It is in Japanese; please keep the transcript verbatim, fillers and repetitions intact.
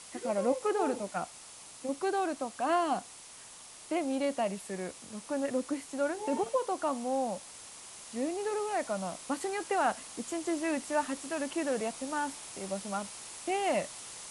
だからろくドルとかろくドルとかで見れたりする。ろく、ろく、ななドルで、午後とかもじゅうにドルぐらいかな。場所によっては一日中うちははちドルきゅうドルでやってますっていう場所もあって、